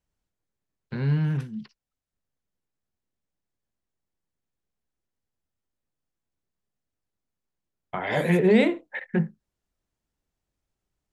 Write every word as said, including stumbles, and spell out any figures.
うーん。あえ、え、